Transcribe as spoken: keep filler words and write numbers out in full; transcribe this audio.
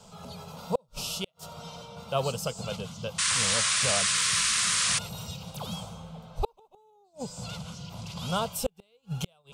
Oh, shit. That would have sucked if I did that. You know, oh, God. Not today, Gally.